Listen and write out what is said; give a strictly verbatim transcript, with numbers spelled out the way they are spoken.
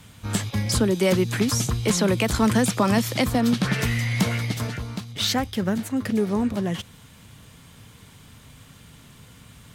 sur le D A B plus, et sur le quatre-vingt-treize virgule neuf F M. Chaque vingt-cinq novembre, la